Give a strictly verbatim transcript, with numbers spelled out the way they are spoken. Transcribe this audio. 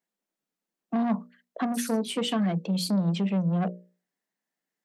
哦，他们说去上海迪士尼就是你要